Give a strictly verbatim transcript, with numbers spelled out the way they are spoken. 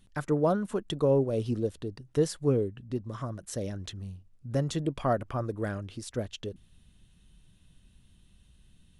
After one foot to go away he lifted, This word did Mahomet say unto me. Then to depart upon the ground he stretched it.